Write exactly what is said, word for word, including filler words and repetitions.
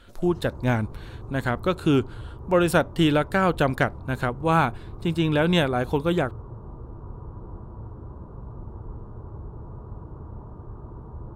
ผู้จัดงานนะครับก็คือบริษัททีละก้าวจำกัดนะครับว่าจริงๆแล้วเนี่ยหลายคนก็อยาก